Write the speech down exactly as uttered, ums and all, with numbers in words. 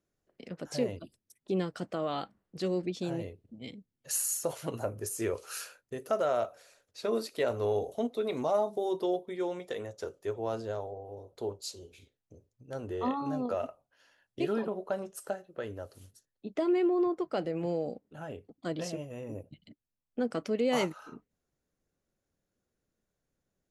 やっぱ中華好はい。きな方は常備品ですはい。ね。そうなんですよ。で、ただ、正直あの、本当に麻婆豆腐用みたいになっちゃって、ホワジャオ、トーチ。なんで、なんああ、か、いろいろ結構他に使えればいいなと思うんです。炒め物とかでもはい。あったりええ、します。ええ。なんかとりあえずあ、